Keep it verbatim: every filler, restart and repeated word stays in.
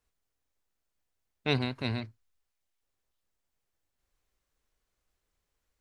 Uhum, uhum.